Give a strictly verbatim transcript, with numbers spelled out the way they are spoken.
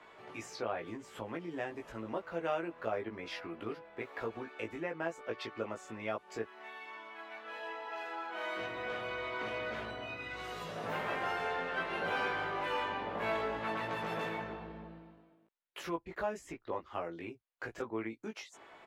İsrail'in Somaliland'i tanıma kararı gayrimeşrudur ve kabul edilemez açıklamasını yaptı. Tropikal siklon Harley, kategori üç